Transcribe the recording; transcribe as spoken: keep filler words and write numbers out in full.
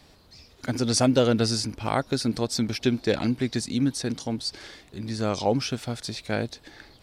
Ganz interessant darin, dass es ein Park ist und trotzdem bestimmt der Anblick des E-Mail-Zentrums in dieser Raumschiffhaftigkeit